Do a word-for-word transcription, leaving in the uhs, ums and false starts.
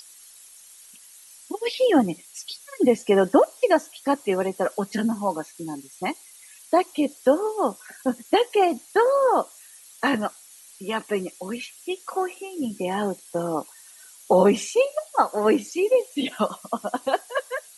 コーヒーはね、好きなんですけど、どっちが好きかって言われたらお茶の方が好きなんですね。だけど、だけど、あの、やっぱりね、美味しいコーヒーに出会うと、美味しいのは美味しいですよ。